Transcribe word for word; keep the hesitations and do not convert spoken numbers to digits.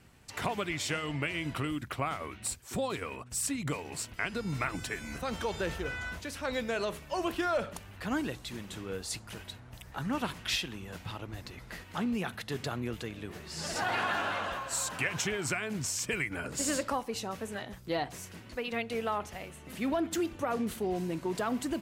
Comedy show may include clouds, foil, seagulls, and a mountain. Thank God they're here. Just hang in there, love. Over here! Can I let you into a secret? I'm not actually a paramedic. I'm the actor Daniel Day-Lewis. Sketches and silliness. This is a coffee shop, isn't it? Yes. But you don't do lattes. If you want to eat brown foam, then go down to the